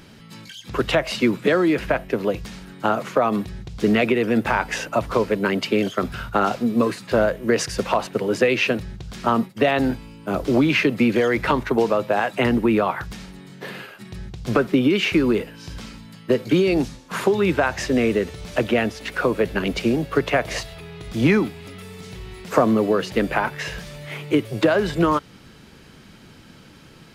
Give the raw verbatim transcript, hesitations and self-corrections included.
protects you very effectively uh, from the negative impacts of COVID nineteen, from uh, most uh, risks of hospitalization, um, then uh, we should be very comfortable about that, and we are. But the issue is that being fully vaccinated against COVID nineteen protects you from the worst impacts. It does not